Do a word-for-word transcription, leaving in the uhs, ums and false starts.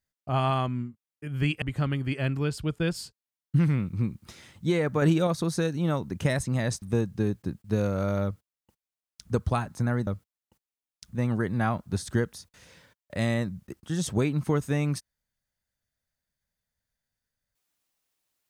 um, the becoming the Endless with this. Yeah, but he also said, you know, the casting has the the the the, uh, the plots and everything written out, the scripts, and they're just waiting for things.